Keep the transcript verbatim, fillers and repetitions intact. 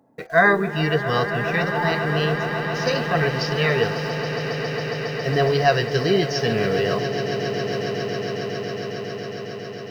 are reviewed as well to ensure the plant remains safe under the scenarios. And then we have a deleted scenario